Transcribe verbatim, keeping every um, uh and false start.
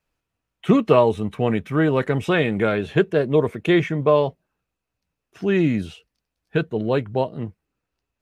two thousand twenty-three. Like I'm saying, guys, hit that notification bell. Please hit the like button.